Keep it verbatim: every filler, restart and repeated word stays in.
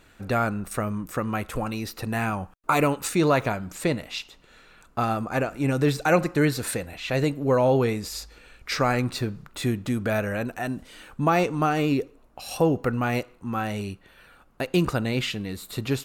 done from, from my twenties to now, I don't feel like I'm finished. Um, I don't, you know, there's, I don't think there is a finish. I think we're always trying to, to do better. And, and my, my hope and my, my inclination is to just